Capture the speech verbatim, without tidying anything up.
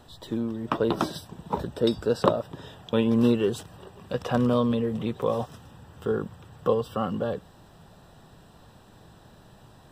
To replace, to take this off, what you need is a ten millimeter deep well for both front and back.